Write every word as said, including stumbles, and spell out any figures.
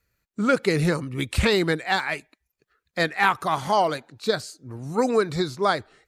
Look at him, became an, an alcoholic, just ruined his life.